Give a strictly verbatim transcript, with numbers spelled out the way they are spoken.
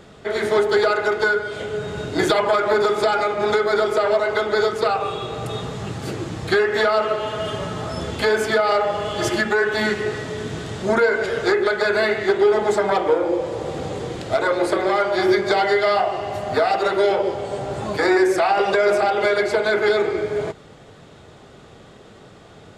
की फौज तैयार करते, निजामाबाद में जलसा, नलकुंडे में जलसा, वरंगल में जलसा, केटीआर, केसीआर, इसकी बेटी, पूरे एक लगे नहीं, ये दोनों को संभाल लो। अरे मुसलमान जिस दिन जागेगा याद रखो कि ये साल डेढ़ साल में इलेक्शन है, फिर